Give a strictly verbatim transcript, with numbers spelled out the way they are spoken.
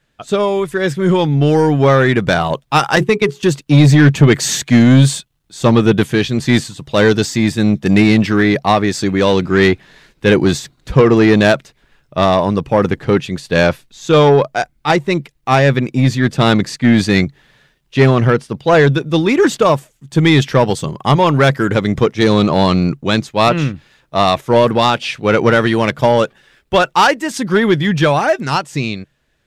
So if you're asking me who I'm more worried about, I, I think it's just easier to excuse some of the deficiencies as a player this season. The knee injury, obviously we all agree that it was totally inept uh, on the part of the coaching staff. So I, I think I have an easier time excusing Jalen Hurts, the player. The, the leader stuff, to me, is troublesome. I'm on record having put Jalen on Wentz watch, mm. uh, fraud watch, whatever you want to call it. But I disagree with you, Joe. I have not seen